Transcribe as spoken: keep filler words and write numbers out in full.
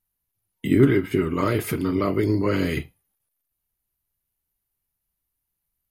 You lived your life in a loving way.